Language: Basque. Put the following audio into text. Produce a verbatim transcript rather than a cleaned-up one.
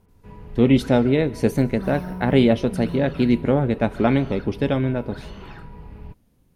Turista horiek zezenketak, harri jasotzaileak, idi probak eta flamenkoa ikustera omen datoz.